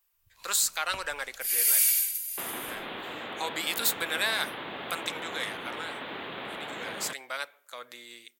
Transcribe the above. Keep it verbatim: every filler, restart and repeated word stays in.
terus sekarang udah nggak dikerjain lagi. Nah, hobi itu sebenarnya penting juga ya, karena ini juga sering banget kalau di